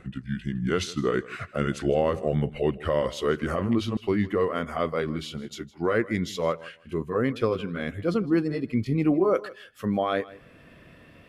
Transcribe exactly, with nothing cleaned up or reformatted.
interviewed him yesterday, and it's live on the podcast. So if you haven't listened, please go and have a listen. It's a great insight into a very intelligent man who doesn't really need to continue to work, from my